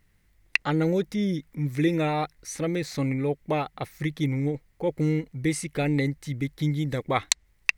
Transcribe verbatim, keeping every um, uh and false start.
Anangoti mvlenga srame sonilokpa Afriki nungo kokun besi kan nenti bekingi dakpa.